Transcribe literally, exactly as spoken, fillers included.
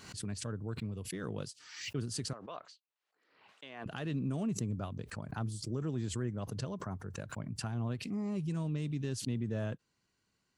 So when I started working with Ophir was, it was at six hundred bucks. And I didn't know anything about Bitcoin. I was literally just reading about the teleprompter at that point in time. I'm like, eh, you know, maybe this, maybe that.